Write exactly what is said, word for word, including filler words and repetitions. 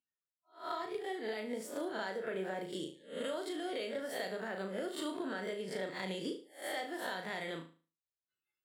Optical blindness తో బాధపడే వారికి రోజులో రెండవ సగభాగంలో చూపు మందగించడం అనేది సర్వసాధారణం.